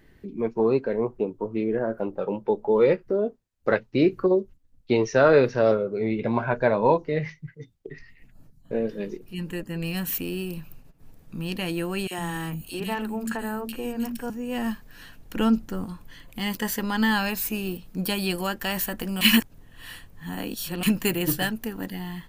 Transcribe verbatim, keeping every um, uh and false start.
Me puedo dedicar en mis tiempos libres a cantar un poco esto, practico, quién sabe, o sea, ir más a karaoke. Eh, Qué entretenido, sí. Mira, yo voy a ir a algún karaoke en estos días pronto, en esta semana, a ver si ya llegó acá esa tecnología. Ay, algo interesante para,